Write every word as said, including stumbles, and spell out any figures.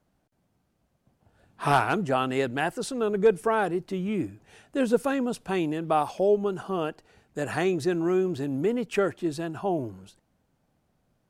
Hi, I'm John Ed Matheson, and a good Friday to you. There's a famous painting by Holman Hunt that hangs in rooms in many churches and homes.